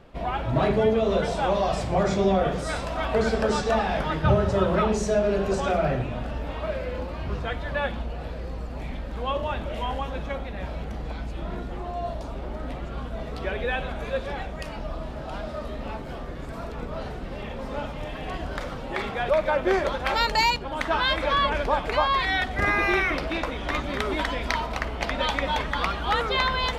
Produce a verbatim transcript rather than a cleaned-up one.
Michael Willis, Ross, Martial Arts. Christopher Stagg, report to ring seven at this time. Protect your neck. Two on one. Two on one with choking hand. You gotta get out of this position. Yeah, you guys, you gotta make come on, babe. Come on, top. There you go. Drive it back. Get the guillotine. Guillotine. Guillotine. Guillotine. Guillotine. Watch out, Anthony.